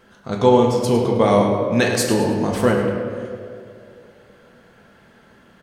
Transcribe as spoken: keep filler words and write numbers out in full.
I go on to talk about Nextdoor, my friend.